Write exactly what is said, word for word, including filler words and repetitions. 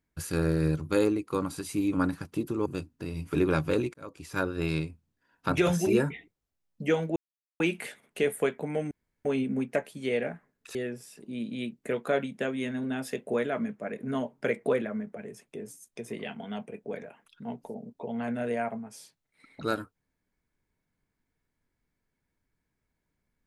ser bélico, no sé si manejas títulos de, de películas bélicas o quizás de John fantasía. Wick, John Wick, que fue como muy, muy taquillera. Y, es, y, y creo que ahorita viene una secuela, me parece. No, precuela, me parece que es que se llama una precuela, ¿no? Con, con Ana de Armas. Claro.